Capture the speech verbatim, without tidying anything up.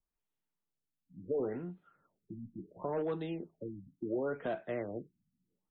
Then, the colony of worker ants